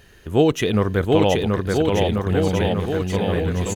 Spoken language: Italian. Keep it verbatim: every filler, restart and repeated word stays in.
Voce e Norbertolò, voce e Norbertolò, voce e Norbertolò, voce e Norbertolò.